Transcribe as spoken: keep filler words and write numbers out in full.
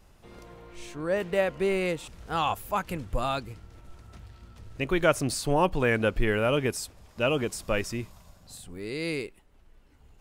Shred that bitch. Oh, fucking bug. I think we got some swampland up here. That'll get that'll get spicy. Sweet.